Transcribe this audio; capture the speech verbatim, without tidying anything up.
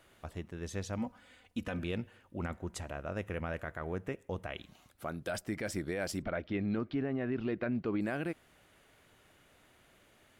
aceite de sésamo y también una cucharada de crema de cacahuete o tahini. Fantásticas ideas. Y para quien no quiera añadirle tanto vinagre,